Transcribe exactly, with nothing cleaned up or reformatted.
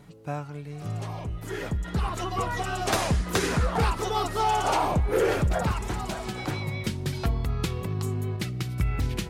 parler.